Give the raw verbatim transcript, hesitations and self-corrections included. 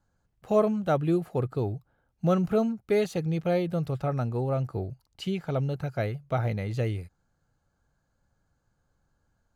Form W फोर खौ मोनफ्रोम पे-चेकनिफ्राय दोनथ'थारनांगौ रांखौ थि खालामनो थाखाय बाहायनाय जायो।